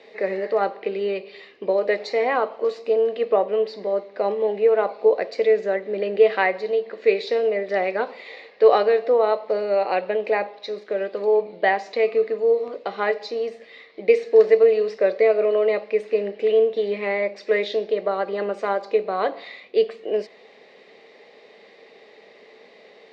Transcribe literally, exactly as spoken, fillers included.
करेंगे तो आपके लिए बहुत अच्छा है। आपको स्किन की प्रॉब्लम्स बहुत कम होंगी और आपको अच्छे रिजल्ट मिलेंगे, हाइजीनिक फेशियल मिल जाएगा। तो अगर तो आप अर्बन क्लैप चूज़ कर रहे हो तो वो बेस्ट है, क्योंकि वो हर चीज़ डिस्पोजेबल यूज़ करते हैं। अगर उन्होंने आपकी स्किन क्लीन की है एक्सप्लोरेशन के बाद या मसाज के बाद, एक